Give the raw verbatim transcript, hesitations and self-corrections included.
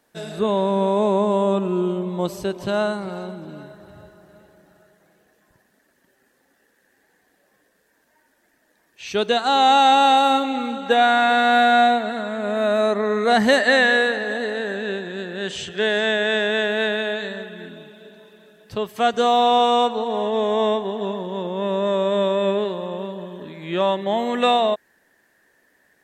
ظلم و ستم شده ام در ره عشق تو فدا یا مولا.